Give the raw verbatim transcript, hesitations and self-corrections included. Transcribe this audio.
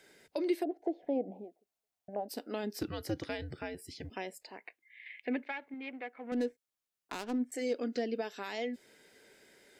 Um die fünfzig Reden hielt sie neunzehnhundertneunzehn und neunzehnhundertdreiunddreißig im Reichstag. Damit warten neben der Kommunisten Arendsee und der Liberalen